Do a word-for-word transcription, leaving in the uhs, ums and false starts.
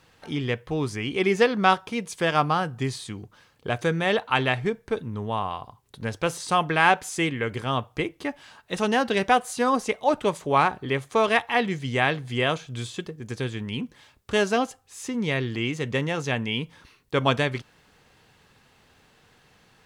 Il est posé et les ailes marquées différemment dessous. La femelle a la huppe noire. Une espèce semblable, c'est le grand pic, et son aire de répartition, c'est autrefois les forêts alluviales vierges du sud des États-Unis, présence signalée ces dernières années de modèles